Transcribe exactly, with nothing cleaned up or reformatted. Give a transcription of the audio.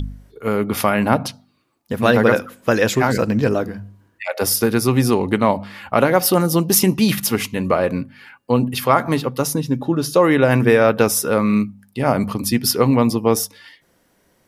äh, gefallen hat. Ja, vor allem, weil, er, weil er schuld ist an der Niederlage. Ja, das, das sowieso, genau. Aber da gab es so, so ein bisschen Beef zwischen den beiden. Und ich frage mich, ob das nicht eine coole Storyline wäre, dass, ähm, ja, im Prinzip es irgendwann sowas